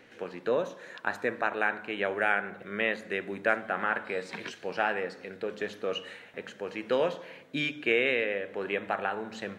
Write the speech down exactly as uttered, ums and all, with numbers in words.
expositors. Estem parlant que hi haurà més de vuitanta marques exposades en tots aquests expositors i que podríem parlar d'un cent